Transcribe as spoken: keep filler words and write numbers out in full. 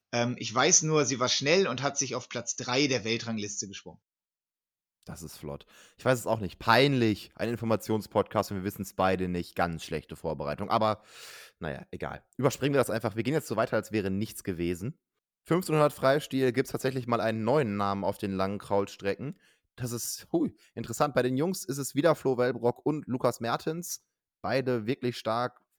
Ähm, ich weiß nur, sie war schnell und hat sich auf Platz drei der Weltrangliste geschwommen. Das ist flott. Ich weiß es auch nicht. Peinlich. Ein Informationspodcast und wir wissen es beide nicht. Ganz schlechte Vorbereitung. Aber naja, egal. Überspringen wir das einfach. Wir gehen jetzt so weiter, als wäre nichts gewesen. fünfzehnhundert Freistil gibt es tatsächlich mal einen neuen Namen auf den langen Kraulstrecken. Das ist hui, interessant. Bei den Jungs ist es wieder Flo Wellbrock und Lukas Mertens. Beide wirklich stark.